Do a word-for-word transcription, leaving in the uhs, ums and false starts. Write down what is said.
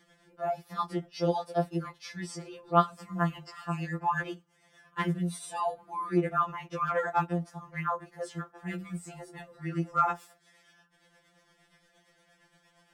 I felt a jolt of electricity run through my entire body. I've been so worried about my daughter up until now because her pregnancy has been really rough.